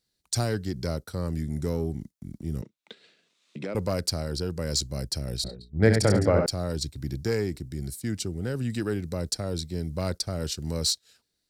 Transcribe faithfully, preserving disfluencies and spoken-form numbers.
TireGet dot com. You can go, you know, you got to buy tires. Everybody has to buy tires. Next time you buy tires, it could be today, it could be in the future. Whenever you get ready to buy tires again, buy tires from us.